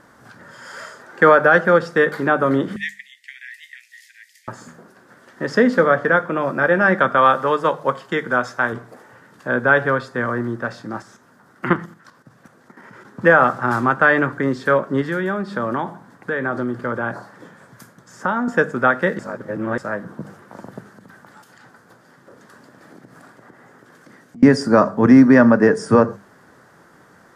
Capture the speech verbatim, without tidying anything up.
今日は代表して稲富秀邦兄弟に読んでいただきます。聖書が開くのを慣れない方はどうぞお聞きください。代表してお読みいたします。では、マタイの福音書にじゅうよん章の稲富兄弟さん節だけ読んでください。イエスがオリーブ山で座って